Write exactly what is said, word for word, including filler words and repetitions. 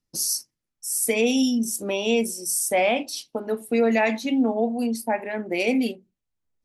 seis meses, sete, quando eu fui olhar de novo o Instagram dele,